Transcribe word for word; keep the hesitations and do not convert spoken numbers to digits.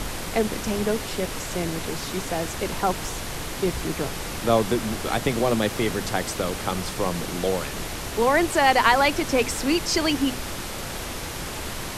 And potato chip sandwiches, she says it helps if you're drunk. Though, the, I think one of my favorite texts, though, comes from Lauren. Lauren said, I like to take sweet chili heat